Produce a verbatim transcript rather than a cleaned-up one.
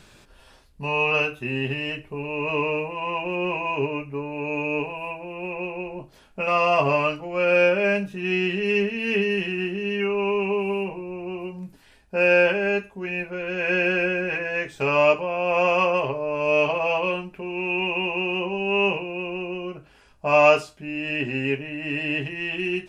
multitudo languentium et qui vexabantur a spiritu